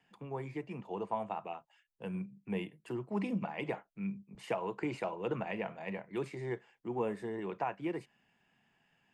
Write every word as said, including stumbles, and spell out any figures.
通过一些定投的方法吧，嗯，每就是固定买一点，嗯，小额可以小额的买一点买一点，尤其是如果是有大跌的。